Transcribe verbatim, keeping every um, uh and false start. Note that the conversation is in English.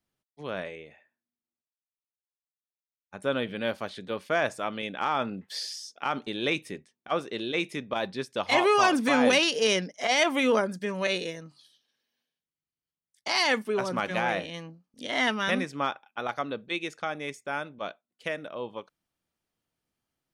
Boy. I don't even know if I should go first. I mean, I'm I'm elated. I was elated by just the Heart Everyone's been five. waiting. Everyone's been waiting. Everyone's That's my been guy. waiting. Yeah, man. Ken is my like I'm the biggest Kanye stan, but Ken over